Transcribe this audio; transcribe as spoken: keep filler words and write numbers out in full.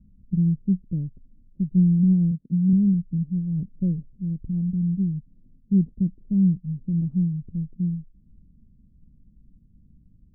But as she spoke, her brown eyes, enormous in her white face, were upon Dundee, who had stepped silently from behind poor Jill.